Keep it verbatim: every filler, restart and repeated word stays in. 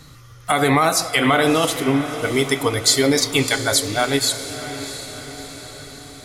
Además, el Mare Nostrum permite conexiones internacionales.